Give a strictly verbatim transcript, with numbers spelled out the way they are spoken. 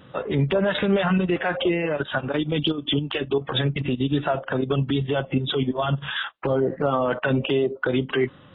international में हमने देखा कि शंघाई में जो चीन के दो परसेंट की तेजी के साथ करीबन बीस हजार तीन सौ युआन पर टन के करीब ट्रेड